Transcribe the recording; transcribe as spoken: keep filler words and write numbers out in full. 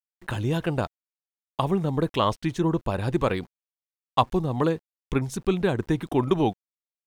കളിയാക്കണ്ട. അവൾ നമ്മടെ ക്ലാസ് ടീച്ചറോട് പരാതി പറയും, അപ്പൊ നമ്മളെ പ്രിൻസിപ്പലിന്റെ അടുത്തേക്ക് കൊണ്ടുപോകും.